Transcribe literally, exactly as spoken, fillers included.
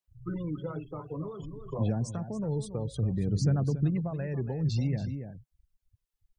Plínio já está conosco? Já está conosco, Elcio Ribeiro. Senador Plínio Valério, bom dia.